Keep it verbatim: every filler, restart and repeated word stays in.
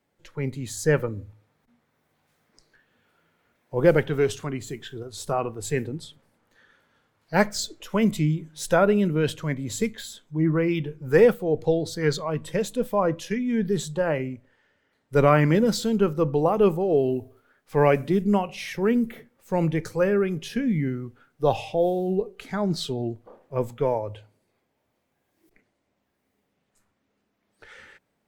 twenty-seven. I'll go back to verse twenty-six because that's the start of the sentence. Acts twenty, starting in verse twenty-six, we read, "Therefore," Paul says, "I testify to you this day that I am innocent of the blood of all, for I did not shrink from declaring to you the whole counsel of God."